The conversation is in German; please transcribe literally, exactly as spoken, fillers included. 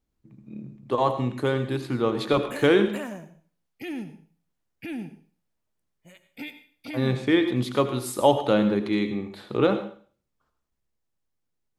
Dortmund, Köln, Düsseldorf. Ich glaube, Köln eine fehlt und ich glaube, das ist auch da in der Gegend, oder?